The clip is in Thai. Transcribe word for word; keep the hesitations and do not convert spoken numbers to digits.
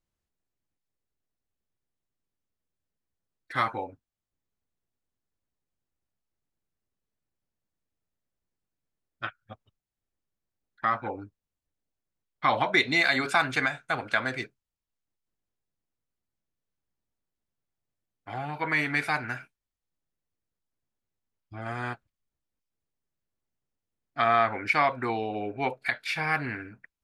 ครับผมอ่ะครับผมเผ่าฮอบบิทนี่อายุสั้นใช่ไหมถ้าผมจำไม่ผิดอ๋อก็ไม่ไม่สั้นนะอ่าอ่าผมชอบดูพวกแอคชั่น